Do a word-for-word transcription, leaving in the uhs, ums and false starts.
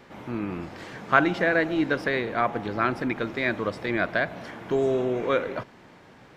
खाली शहर है जी। इधर से आप जजान से निकलते हैं तो रास्ते में आता है। तो